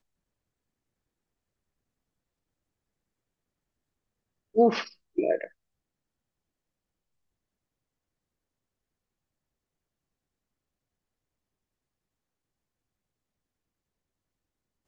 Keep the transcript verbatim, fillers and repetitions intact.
Uf, claro.